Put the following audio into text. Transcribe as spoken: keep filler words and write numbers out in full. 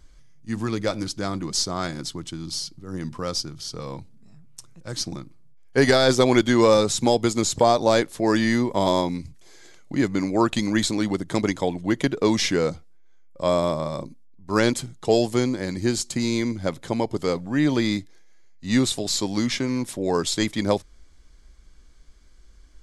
You've really gotten this down to a science, which is very impressive. So, yeah, excellent. Hey, guys, I want to do a small business spotlight for you. Um, we have been working recently with a company called Wicked OSHA. Uh, Brent Colvin and his team have come up with a really useful solution for safety and health